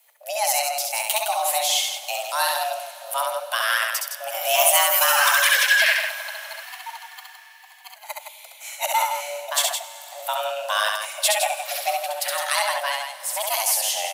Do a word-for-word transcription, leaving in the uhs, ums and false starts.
Wir sind Keckofisch in eurem Wombat-Reservat. Wombat. Entschuldigung, ich bin total albern, weil das Wetter ist so schön.